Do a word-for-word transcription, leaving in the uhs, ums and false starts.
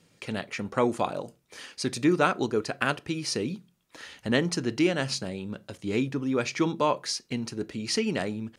connection profile. So to do that, we'll go to Add P C and enter the D N S name of the A W S jump box into the P C name